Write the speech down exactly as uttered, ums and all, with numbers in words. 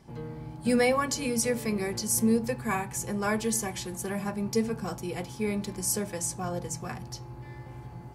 You may want to use your finger to smooth the cracks in larger sections that are having difficulty adhering to the surface while it is wet.